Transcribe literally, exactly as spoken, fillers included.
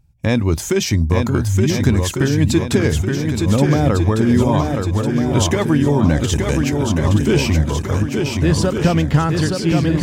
And with Fishing Booker, with fishing you can book, experience it too, experience it no matter where you are. Discover your next adventure on Fishing Booker. This upcoming concert season